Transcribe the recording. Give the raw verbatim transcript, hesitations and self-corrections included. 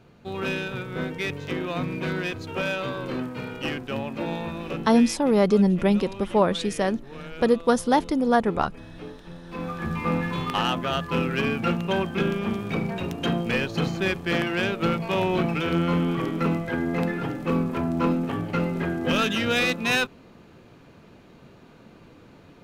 I am sorry I didn't bring it before, she said, but it was left in the letterbox. I've got the riverboat blues, Mississippi riverboat blues. Well, you ain't never